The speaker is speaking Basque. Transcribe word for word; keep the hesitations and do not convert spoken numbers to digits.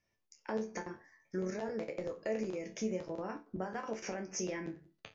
Alta lurralde edo herri erkidegoa badago Frantzian.